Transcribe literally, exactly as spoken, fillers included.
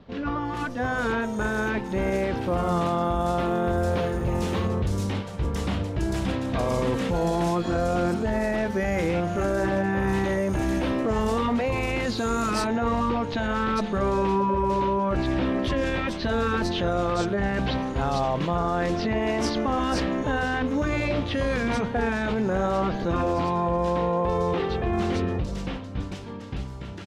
Lord and magnify. Oh, for the living flame from his own altar brought to touch our lips, our minds inspire, and wing to heaven our thoughts.